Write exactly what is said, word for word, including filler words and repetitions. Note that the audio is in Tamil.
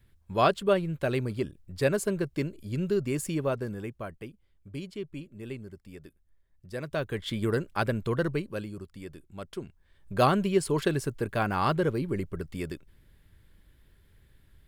வாஜ்பாயின் தலைமையில் ஜனசங்கத்தின் இந்து தேசியவாத நிலைப்பாட்டை பிஜேபி நிலைநிறுத்தியது, ஜனதா கட்சியுடன் அதன் தொடர்பை வலியுறுத்தியது மற்றும் காந்திய சோஷலிசத்திற்கான ஆதரவை வெளிப்படுத்தியது.